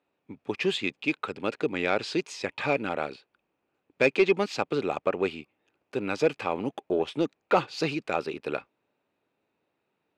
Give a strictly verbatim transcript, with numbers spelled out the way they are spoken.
بہٕ چھس ییٚتہ کہ خدمت کہ معیار سۭتۍ سٮ۪ٹھاہ ناراض۔ پیکجہِ منٛز سپز لاپروٲہی، تہٕ نظر تھاونُک اوس نہٕ کانٛہہ صحیح تازٕ اطلاع۔